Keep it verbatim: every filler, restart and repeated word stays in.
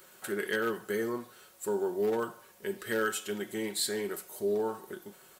after the error of Balaam for reward, and perished in the gainsaying of Kor.